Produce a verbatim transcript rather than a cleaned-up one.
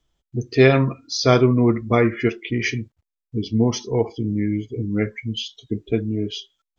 The term saddle node bifurcation is most often used in reference to continuous